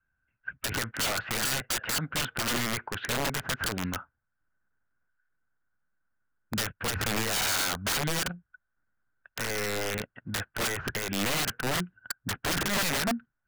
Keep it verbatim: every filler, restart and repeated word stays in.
Por ejemplo, si gana esta Champions, pero no hay discusión de que está el segundo. Después sería Bayern, eh, después el Liverpool, después el Bayern,